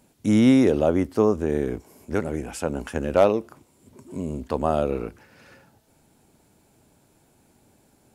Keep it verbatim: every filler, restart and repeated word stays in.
y el hábito de, de una vida sana en general, tomar